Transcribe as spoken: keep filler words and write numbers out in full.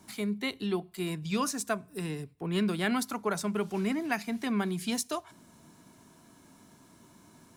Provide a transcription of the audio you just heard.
gente lo que Dios está eh, poniendo ya en nuestro corazón, pero poner en la gente en manifiesto